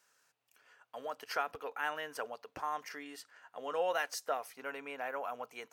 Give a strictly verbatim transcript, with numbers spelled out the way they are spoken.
I want the tropical islands. I want the palm trees. I want all that stuff. You know what I mean? I don't. I want the